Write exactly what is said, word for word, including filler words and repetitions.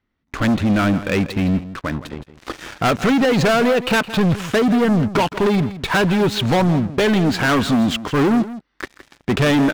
twenty-ninth, eighteen twenty. Uh, three days earlier, Captain Fabian Gottlieb Thaddeus von Bellingshausen's crew became